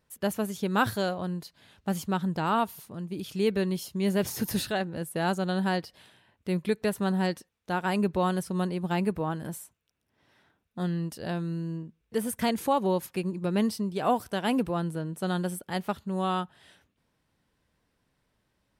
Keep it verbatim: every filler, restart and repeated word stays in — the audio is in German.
das, was ich hier mache und was ich machen darf und wie ich lebe, nicht mir selbst zuzuschreiben ist, ja, sondern halt dem Glück, dass man halt da reingeboren ist, wo man eben reingeboren ist. Und ähm, das ist kein Vorwurf gegenüber Menschen, die auch da reingeboren sind, sondern das ist einfach nur